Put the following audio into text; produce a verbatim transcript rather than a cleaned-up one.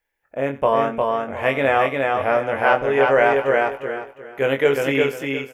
and Bond, Bond are hanging out, hanging out, having their happily ever after, after, gonna go see, go see